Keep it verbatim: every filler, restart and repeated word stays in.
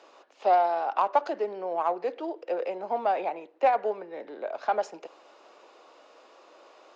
فأعتقد إنه عودته إن هم يعني تعبوا من الخمس انتخابات